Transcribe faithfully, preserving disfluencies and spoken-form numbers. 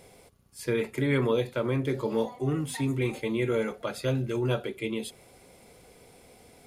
Se describe modestamente como "un simple ingeniero aeroespacial de una pequeña ciudad".